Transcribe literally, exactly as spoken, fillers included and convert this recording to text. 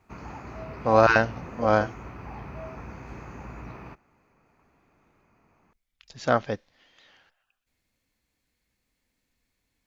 Ouais, ouais, c'est ça en fait.